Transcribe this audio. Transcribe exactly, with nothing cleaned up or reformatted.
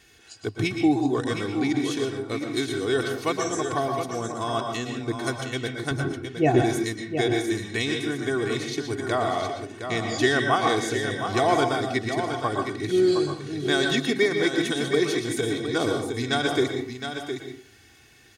The people who are in the leadership of Israel, there are fundamental problems going on in the country, in the country yeah. that, is in, yeah. that is endangering their relationship with God. And Jeremiah is saying, y'all are not getting to the part of the issue. Mm-hmm. Now, you can then make the translation and say, no, the United States, the United States